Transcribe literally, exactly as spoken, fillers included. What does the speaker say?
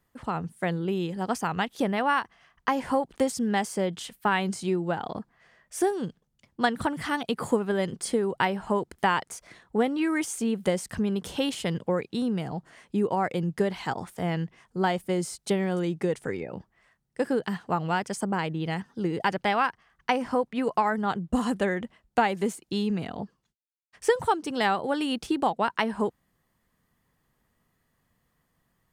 ความ friendly แล้วก็สามารถเขียนได้ว่า I hope this message finds you well ซึ่งมันค่อนข้าง equivalent to I hope that when you receive this communication or email you are in good health and life is generally good for you ก็คืออ่ะหวังว่าจะสบายดีนะหรืออาจจะแปลว่า I hope you are not bothered by this email ซึ่งความจริงแล้ววลีที่บอกว่า I hope